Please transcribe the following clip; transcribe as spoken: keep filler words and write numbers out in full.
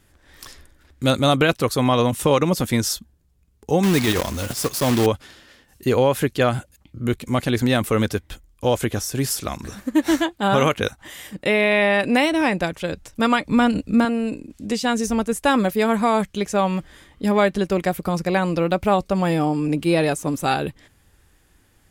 Men, men han berättar också om alla de fördomar som finns om nigerianer, som då i Afrika, man kan liksom jämföra med typ Afrikas Ryssland. Ja. Har du hört det? Eh, nej, det har jag inte hört förut. Men, man, man, men det känns ju som att det stämmer, för jag har hört liksom, jag har varit i lite olika afrikanska länder och där pratar man ju om Nigeria som så här,